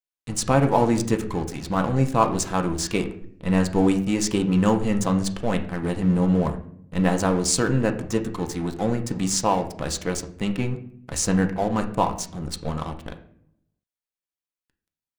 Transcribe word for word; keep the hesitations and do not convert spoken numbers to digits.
In spite of all these difficulties, my only thought was how to escape, and as Boethius gave me no hint on this point, I read him no more, and as I was certain that the difficulty was only to be solved by stress of thinking, I centered all my thoughts on this one object.